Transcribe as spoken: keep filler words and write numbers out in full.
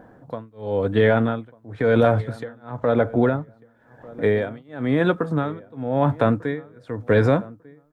cuando llegan al refugio de las luciérnagas para la cura. Eh, a mí, a mí en lo personal me tomó bastante de sorpresa